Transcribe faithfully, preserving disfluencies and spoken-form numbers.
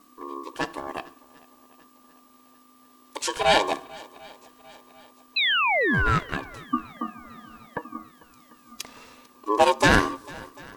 indicatore ci crede, non ha altro. In verità